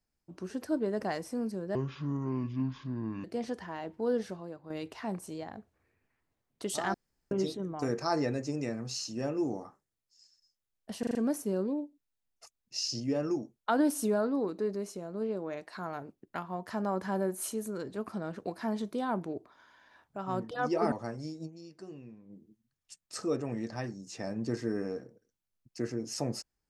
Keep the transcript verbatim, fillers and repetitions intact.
不是特别的感兴趣，但但是就是电视台播的时候也会看几眼。就是安徽是经，对吗？他演的经典什么《洗冤录》啊，是什么邪路？《洗冤录》啊，对，《洗冤录》，对对，《洗冤录》这个我也看了，然后看到他的妻子，就可能是我看的是第二部，然后嗯，第二部，一二好看，一一更侧重于他以前就是就是宋词。